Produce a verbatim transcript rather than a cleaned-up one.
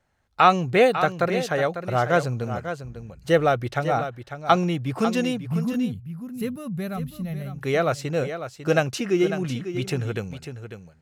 आं बे डाक्टारनि सायाव रागा जोंदोंमोन जेब्ला बिथाङा आंनि बिखुनजोनि बिगुरनि जेबो बेराम सिनायनाय गैयालासेनो गोनांथि गैयै मुलि बिथोन होदोंमोन।